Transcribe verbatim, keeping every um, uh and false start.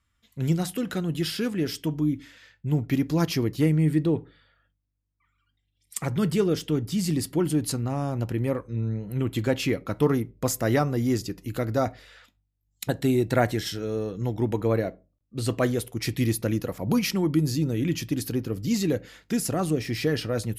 Не настолько оно дешевле, чтобы, ну, переплачивать. Я имею в виду, одно дело, что дизель используется на, например, ну, тягаче, который постоянно ездит. И когда ты тратишь, ну, грубо говоря, за поездку четыреста литров обычного бензина или четыреста литров дизеля, ты сразу ощущаешь разницу